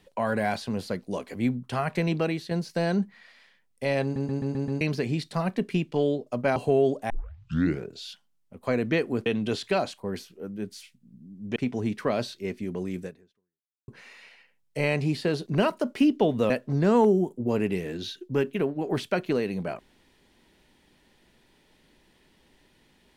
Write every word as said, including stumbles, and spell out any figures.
Art asked him, it's like, look, have you talked to anybody since then? And names that he's talked to people about whole ideas quite a bit with and discussed. Of course, it's people he trusts, if you believe that his story. And he says, not the people, though, that know what it is, but, you know, what we're speculating about.